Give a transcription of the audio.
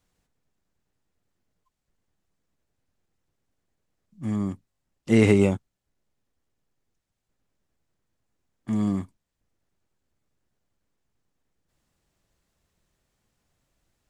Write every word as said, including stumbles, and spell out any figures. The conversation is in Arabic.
امم. ايه هي؟ امم.